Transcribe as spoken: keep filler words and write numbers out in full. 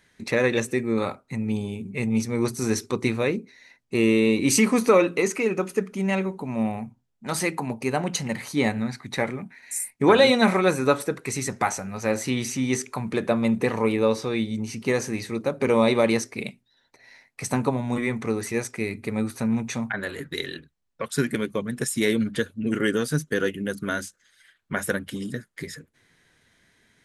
escuchar, ahí las tengo en mi, en mis me gustos de Spotify. Eh, y sí, justo, es que el dubstep tiene algo como, no sé, como que da mucha energía, ¿no? Escucharlo. Igual hay Sí. unas rolas de dubstep que sí se pasan, o sea, sí, sí es completamente ruidoso y ni siquiera se disfruta, pero hay varias que, que están como muy bien producidas que, que me gustan mucho. Ándale, del Oxxo que me comentas, sí hay muchas muy ruidosas, pero hay unas más, más tranquilas que se-